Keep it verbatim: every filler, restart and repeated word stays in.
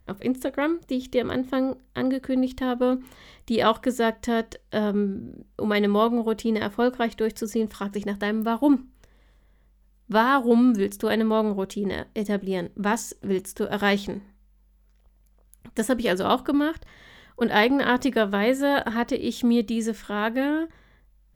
auf Instagram, die ich dir am Anfang angekündigt habe, die auch gesagt hat, ähm, um eine Morgenroutine erfolgreich durchzuziehen, frag dich nach deinem Warum. Warum willst du eine Morgenroutine etablieren? Was willst du erreichen? Das habe ich also auch gemacht und eigenartigerweise hatte ich mir diese Frage